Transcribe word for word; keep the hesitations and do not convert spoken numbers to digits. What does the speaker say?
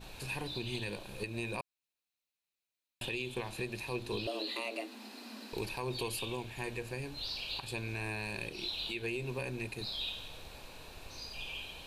تتحرك من هنا بقى، ان العفاريت والعفاريت بتحاول تقول لهم حاجه وتحاول توصل لهم حاجه، فاهم؟ عشان يبينوا بقى ان كده